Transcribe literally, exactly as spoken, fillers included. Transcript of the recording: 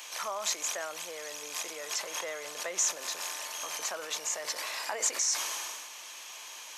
parties down here in the videotape area in the basement of, of the television centre. And it's ex